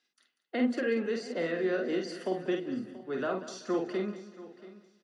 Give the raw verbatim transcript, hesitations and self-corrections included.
Entering this area is forbidden without stroking